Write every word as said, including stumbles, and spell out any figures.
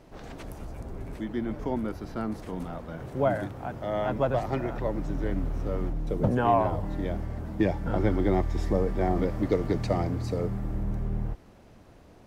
We've been informed there's a sandstorm out there. Where? At, um, at about one hundred kilometres in, so, so it's no. been out. Yeah, yeah. Uh-huh. I think we're going to have to slow it down a bit. We've got a good time, so.